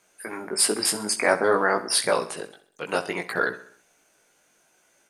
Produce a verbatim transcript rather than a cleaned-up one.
and the citizens gather around the skeleton, but nothing occurs.